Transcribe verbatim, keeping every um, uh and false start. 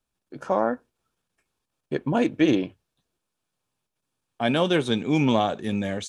car? It might be. I know there's an umlaut in there